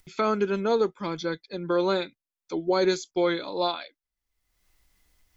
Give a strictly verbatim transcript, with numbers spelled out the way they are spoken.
He founded another project in Berlin, The Whitest Boy Alive.